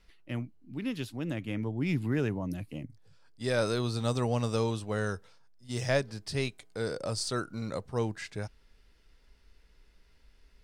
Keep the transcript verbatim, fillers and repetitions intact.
And we didn't just win that game, but we really won that game. Yeah, there was another one of those where you had to take a, a certain approach to